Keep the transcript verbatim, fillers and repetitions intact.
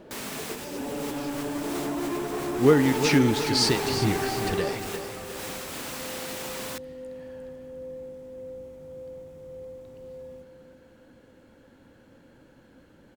where you choose to sit here today.